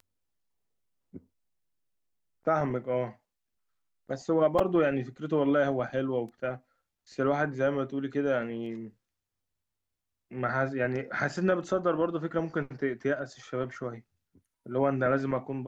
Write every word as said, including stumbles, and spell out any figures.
فاهمك اه. بس هو برضه يعني فكرته والله هو حلوة وبتاع. بس الواحد زي ما تقولي كده يعني، ما حاس يعني حسيت انها بتصدر برضه فكرة ممكن ت- تيأس الشباب شوية. اللي هو انا لازم اكون